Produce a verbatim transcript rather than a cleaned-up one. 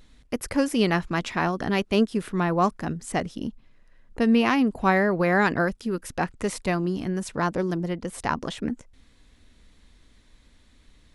"It's cozy enough, my child, and I thank you for my welcome," said he. "But may I inquire where on earth you expect to stow me in this rather limited establishment?"